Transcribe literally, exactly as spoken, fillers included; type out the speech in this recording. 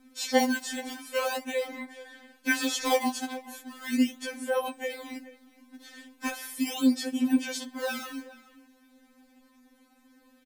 Struggle to developing, there's a struggle to free developing, that feeling to even just burn.